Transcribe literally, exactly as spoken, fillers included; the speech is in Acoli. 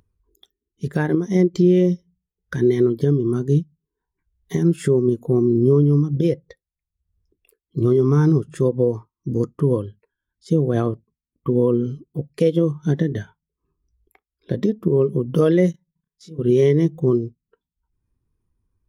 I kare ma en tye ka neno jami magi, en ocung i kom nyonyo mabit. Nyonyo man ocubo but twol ci oweko twol okeco adada. Ladit twol odole ci oryene kun